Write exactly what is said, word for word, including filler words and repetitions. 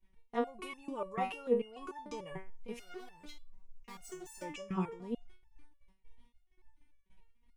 and we'll give you a regular New England dinner, if you wish," answered the surgeon heartily.